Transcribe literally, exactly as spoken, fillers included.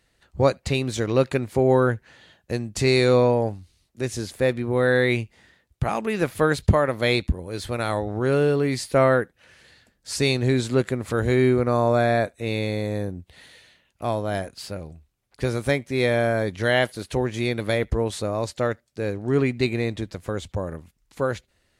what teams are looking for until this is February. Probably the first part of April is when I'll really start seeing who's looking for who and all that and all that. So, because I think the uh, draft is towards the end of April, so I'll start uh, really digging into it the first part of first